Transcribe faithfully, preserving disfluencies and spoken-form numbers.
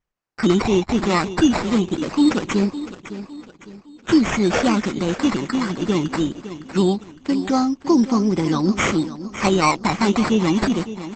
可能是制作祭祀用品的工作间。祭祀需要准备各种各样的用具，如分装供奉物的容器，还有摆放这些容器的